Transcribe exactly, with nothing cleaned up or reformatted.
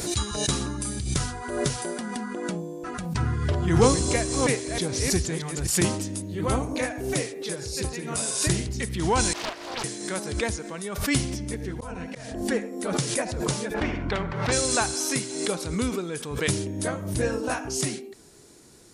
You won't get fit just sitting on the seat. You won't get fit just sitting on the seat. If you wanna gotta get up on your feet. If you wanna get fit, gotta get up on your feet. Don't fill that seat, gotta move a little bit. Don't fill that seat.